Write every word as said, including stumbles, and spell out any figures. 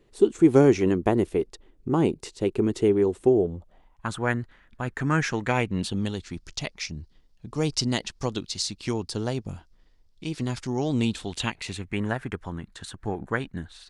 Such reversion and benefit might take a material form, as when, by commercial guidance and military protection, a greater net product is secured to labour, even after all needful taxes have been levied upon it to support greatness.